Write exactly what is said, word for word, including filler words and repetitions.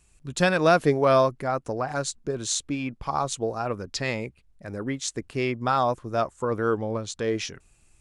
Lieutenant Leffingwell got the last bit of speed possible out of the tank, and they reached the cave mouth without further molestation.